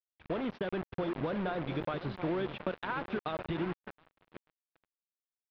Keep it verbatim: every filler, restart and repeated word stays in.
twenty-seven point one nine gigabytes of storage, but after updating